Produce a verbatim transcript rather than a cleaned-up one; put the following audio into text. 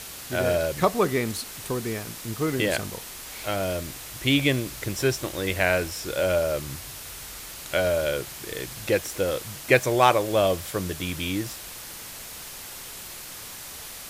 A couple of games toward the end, including yeah. Assemble. Um, Pegan consistently has um, uh, gets the gets a lot of love from the D Bs.